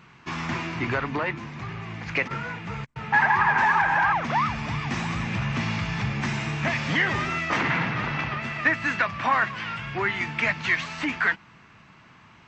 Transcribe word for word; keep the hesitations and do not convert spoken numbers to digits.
You got a blade? Let's get... Hey, you! This is the part where you get your secret...